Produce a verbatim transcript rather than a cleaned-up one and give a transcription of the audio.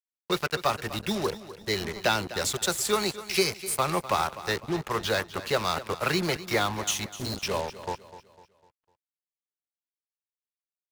Voi fate parte di due delle tante associazioni che fanno parte di un progetto chiamato Rimettiamoci in gioco.